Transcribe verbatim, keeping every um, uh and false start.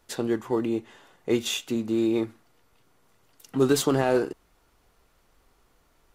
six forty H D D, but this one has